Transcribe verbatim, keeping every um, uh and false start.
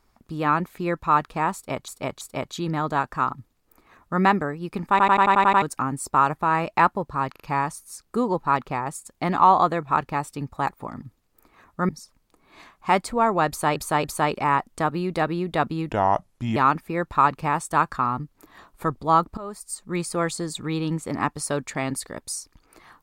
beyond fear podcast at, at, at gmail dot com. Remember, you can find episodes on Spotify, Apple Podcasts, Google Podcasts, and all other podcasting platforms. Head to our website site, site at w w w dot beyond fear podcast dot com for blog posts, resources, readings, and episode transcripts.